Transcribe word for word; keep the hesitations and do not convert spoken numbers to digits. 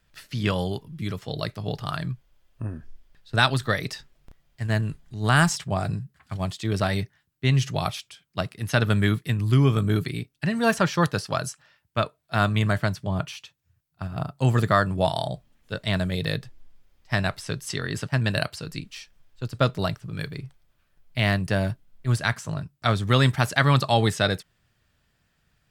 feel beautiful like the whole time. Mm. So that was great. And then last one I want to do is I binged watched, like instead of a movie, in lieu of a movie. I didn't realize how short this was, but uh, me and my friends watched uh, Over the Garden Wall, the animated ten episode series of ten minute episodes each. So it's about the length of a movie. And uh, it was excellent. I was really impressed. Everyone's always said it's